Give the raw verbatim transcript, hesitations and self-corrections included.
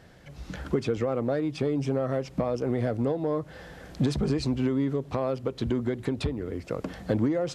which has wrought a mighty change in our heart's paths, and we have no more disposition to do evil paths, but to do good continually. So, and we are